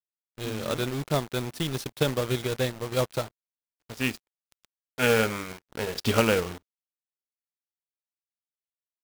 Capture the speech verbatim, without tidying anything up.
Øh, og den udkom den tiende september, hvilket er dagen, hvor vi optager. Præcis. Øhm, men altså, de holder jo